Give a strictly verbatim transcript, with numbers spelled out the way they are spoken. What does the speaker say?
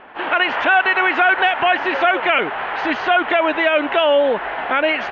And it's turned into his own net by Sissoko. Sissoko with the own goal, and it's